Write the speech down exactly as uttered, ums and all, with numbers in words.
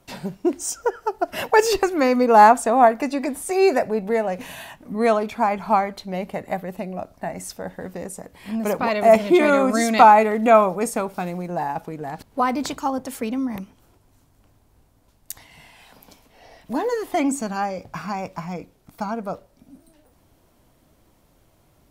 Which just made me laugh so hard, because you could see that we'd really, really tried hard to make it everything look nice for her visit. And the but spider it, was a huge try to ruin spider. It. No, it was so funny. We laughed. We laughed. Why did you call it the Freedom Room? One of the things that I I, I thought about